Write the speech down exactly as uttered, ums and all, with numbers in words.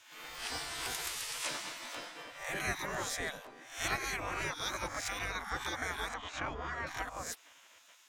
இலங்கையின் மொழியில் இலங்கையின் மொழியை பாதுகாப்பு செயலாளர் கோட்டாபய ராஜபக்ஷ ஊழல் தடுப்பு